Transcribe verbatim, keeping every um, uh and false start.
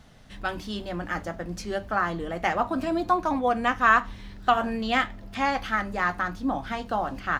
บางทีเนี่ยมันอาจจะเป็นเชื้อกลายหรืออะไรแต่ว่าคนไข้ไม่ต้องกังวลนะคะตอนนี้แค่ทานยาตามที่หมอให้ก่อนค่ะ